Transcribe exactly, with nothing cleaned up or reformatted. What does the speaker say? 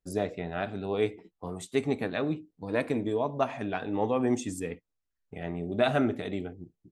بالذات، يعني عارف اللي هو ايه، هو مش تكنيكال قوي ولكن بيوضح الع- الموضوع بيمشي ازاي يعني، وده اهم تقريبا.